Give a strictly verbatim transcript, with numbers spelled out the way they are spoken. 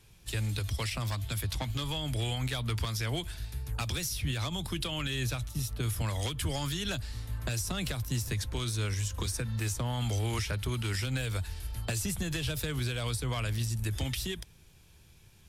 Week-end prochain, vingt-neuf et trente novembre, au Hangar deux point zéro. À Bressuire, à Montcoutan, les artistes font leur retour en ville. Cinq artistes exposent jusqu'au sept décembre au château de Genève. Si ce n'est déjà fait, vous allez recevoir la visite des pompiers.